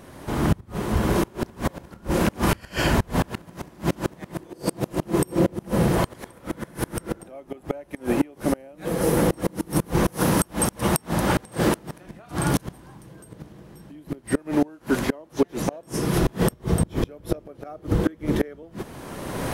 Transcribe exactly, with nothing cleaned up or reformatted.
Dog goes back into the heel command. Using the German word for jump, which is up. She jumps up on top of the digging table.